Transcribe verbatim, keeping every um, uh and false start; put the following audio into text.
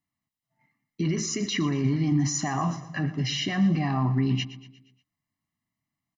It is situated in the south of the Chiemgau region.